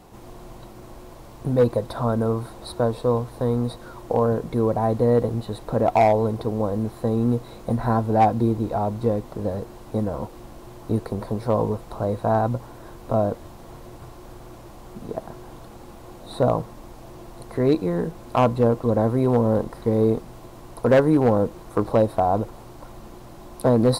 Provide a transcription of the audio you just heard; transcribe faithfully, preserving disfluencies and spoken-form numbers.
make a ton of special things, or do what I did and just put it all into one thing and have that be the object that, you know, you can control with PlayFab. But yeah, so create your object, whatever you want, create whatever you want for PlayFab. And this